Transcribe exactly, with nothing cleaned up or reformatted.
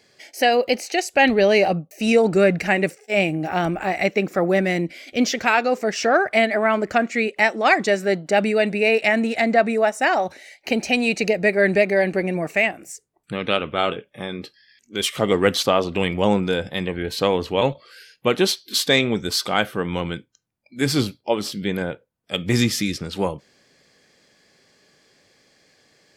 So it's just been really a feel-good kind of thing, um, I, I think, for women in Chicago for sure, and around the country at large as the W N B A and the N W S L continue to get bigger and bigger and bring in more fans. No doubt about it. And the Chicago Red Stars are doing well in the N W S L as well. But just staying with the Sky for a moment, this has obviously been a, a busy season as well.